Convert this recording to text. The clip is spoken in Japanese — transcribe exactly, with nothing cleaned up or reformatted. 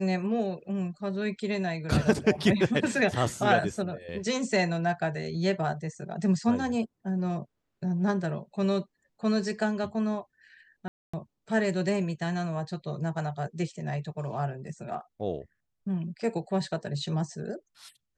ね、もう、うん、数えきれないぐらいだと数えき思いれない。ますが、さすがまあ、ですそのね。人生の中で言えばですが、でもそんはい。なに、あの、な、なんだろう、この、この時間がこのパレードでみたいなのはちょっとなかなかできてないところはあるんですが、おう。うん、結構詳しかったりします？